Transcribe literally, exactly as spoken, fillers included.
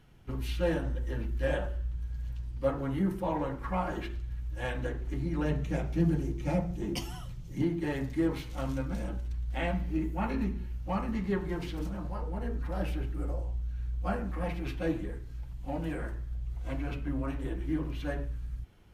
of sin is death. But when you follow Christ and uh, he led captivity captive, he gave gifts unto men. And he, why did he why did he give gifts unto men? Why, why didn't Christ just do it all? Why didn't Christ just stay here on the earth and just do what he did? Heal the sick,